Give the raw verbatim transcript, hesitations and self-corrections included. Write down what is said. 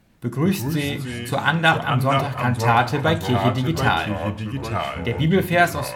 Begrüßt Sie zur Andacht am Sonntag Kantate bei Kirche Digital. Der Bibelvers aus